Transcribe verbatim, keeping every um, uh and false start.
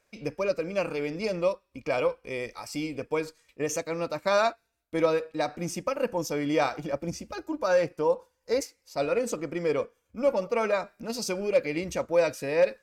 después la termina revendiendo y claro, eh, así después le sacan una tajada, pero la principal responsabilidad y la principal culpa de esto es San Lorenzo, que primero no controla, no se asegura que el hincha pueda acceder